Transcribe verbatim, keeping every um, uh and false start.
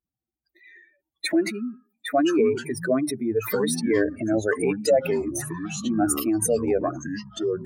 twenty twenty-eight is going to be the first year in over eight decades we must cancel the event.